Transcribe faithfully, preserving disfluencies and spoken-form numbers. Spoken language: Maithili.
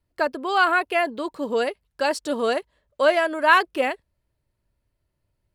कतबो अहाँकेँ दुःख होय, कष्ट होय, ओहि अनुरागकेँ